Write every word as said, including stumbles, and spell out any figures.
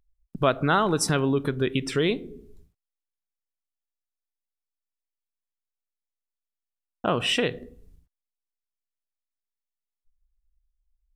But now let's have a look at the E three. Oh shit.